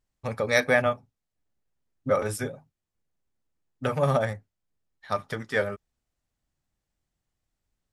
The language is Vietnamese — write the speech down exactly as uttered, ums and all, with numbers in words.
Cậu nghe quen không? Biểu dưỡng. Đúng rồi, học trong trường.